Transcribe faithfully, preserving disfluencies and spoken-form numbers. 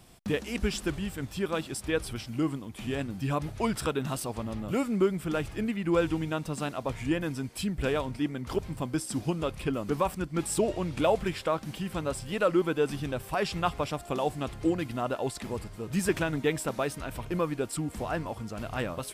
Der epischste Beef im Tierreich ist der zwischen Löwen und Hyänen. Die haben ultra den Hass aufeinander. Löwen mögen vielleicht individuell dominanter sein, aber Hyänen sind Teamplayer und leben in Gruppen von bis zu hundert Killern. Bewaffnet mit so unglaublich starken Kiefern, dass jeder Löwe, der sich in der falschen Nachbarschaft verlaufen hat, ohne Gnade ausgerottet wird. Diese kleinen Gangster beißen einfach immer wieder zu, vor allem auch in seine Eier. Was